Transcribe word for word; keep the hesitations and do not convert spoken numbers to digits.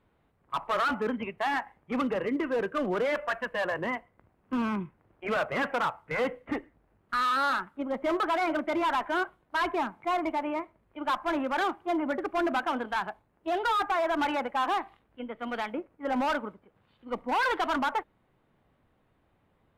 அப்பதான் தெரிஞ்சுக்கிட்டேன் இவங்க ரெண்டு பேருக்கும் ஒரே பச்சை சேலைன்னு. இவ பேசுறா பேச்சு. இவங்க செம்பு கதை எங்களுக்கு தெரியாதாக்கும். பாக்கியம் கேரடி கதைய இவங்க அப்பனும் இவரும் எங்க வீட்டுக்கு பொண்ணு பார்க்க வந்திருந்தாங்க. எங்க ஆத்தா ஏதோ மரியாதைக்காக இந்த செம்பு தாண்டி இதுல மோடு கொடுத்துச்சு. இவங்க போனதுக்கு அப்புறம் பார்த்தா